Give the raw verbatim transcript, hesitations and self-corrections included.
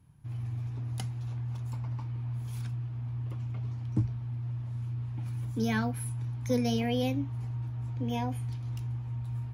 Meowth, Galarian, Meowth.